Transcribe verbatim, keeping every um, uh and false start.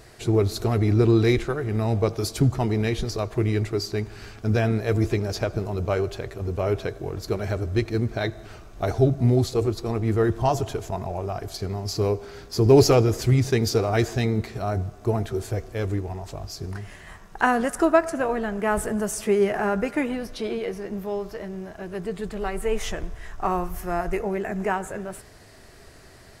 So it's going to be a little later, you know, but those two combinations are pretty interesting. And then everything that's happened on the biotech, on the biotech world, is going to have a big impact. I hope most of it's going to be very positive on our lives, you know. So, so those are the three things that I think are going to affect every one of us, you know. Uh, let's go back to the oil and gas industry. Uh, Baker Hughes G E is involved in uh, the digitalization of uh, the oil and gas industry.